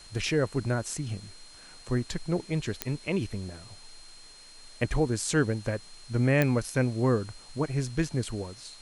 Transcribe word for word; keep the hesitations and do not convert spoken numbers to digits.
The sheriff would not see him, for he took no interest in anything now, and told his servant that the man must send word what his business was.